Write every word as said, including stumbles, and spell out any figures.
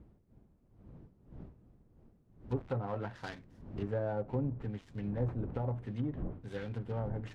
بص انا هقول لك حاجه. اذا كنت مش من الناس اللي بتعرف تدير زي ما انت بتقول، انا ما بحبش